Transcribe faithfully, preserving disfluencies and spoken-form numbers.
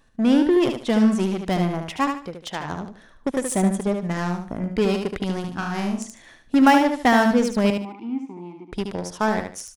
Maybe if Jonesy had been an attractive child, with a sensitive mouth and big, appealing eyes, he might have found his way more easily into people's hearts.